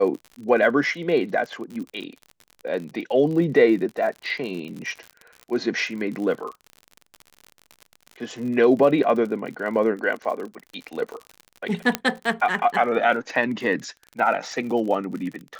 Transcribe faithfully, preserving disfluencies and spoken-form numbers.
So whatever she made, that's what you ate. And the only day that that changed was if she made liver. Because nobody other than my grandmother and grandfather would eat liver. Like, out, of, out of ten kids, not a single one would even